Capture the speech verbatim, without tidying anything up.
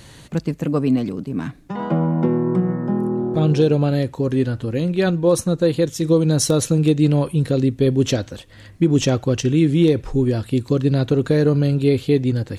protiv trgovine ljudima. Panđe Romane koordinator Engjan, Bosnata i Hercegovina saslengedino inkalipe bučatar. Bi bučako ačili vije puvjak i koordinator Kajro Menge hedinata